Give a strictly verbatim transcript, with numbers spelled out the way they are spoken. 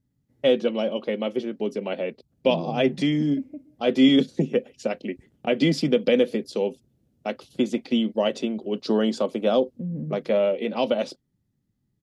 head, I'm like, okay, my vision board's in my head. But I Mm. do, I do, yeah, exactly. I do see the benefits of like physically writing or drawing something out. Mm. Like uh, in other